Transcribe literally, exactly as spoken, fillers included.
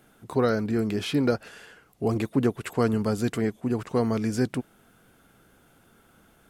kura ndio ingeshinda, wangekuja kuchukua nyumba zetu, wangekuja kuchukua mali zetu.